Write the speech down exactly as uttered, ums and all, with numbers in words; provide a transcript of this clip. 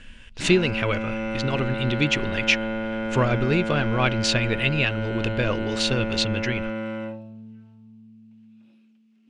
The feeling, however, is not of an individual nature, for I believe I am right in saying that any animal with a bell will serve as a madrina.